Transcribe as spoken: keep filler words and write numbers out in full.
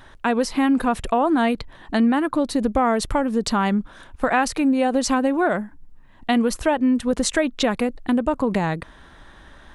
I was handcuffed all night and manacled to the bars part of the time for asking the others how they were, and was threatened with a straitjacket and a buckle gag.